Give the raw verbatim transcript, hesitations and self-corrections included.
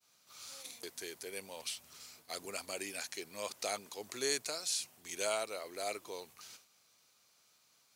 Este, tenemos algunas marinas que no están completas, mirar, hablar con